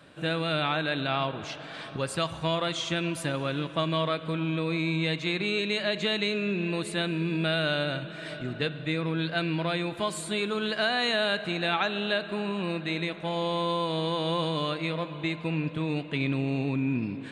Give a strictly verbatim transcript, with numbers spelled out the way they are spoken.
استوى على العرش وسخر الشمس والقمر كل يجري لأجل مسمى يدبر الأمر يفصل الآيات لعلكم بلقاء ربكم توقنون.